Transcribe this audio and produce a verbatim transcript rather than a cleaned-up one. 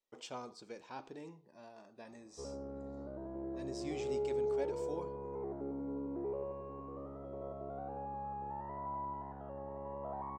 chance of it happening uh, than is than is usually given credit for.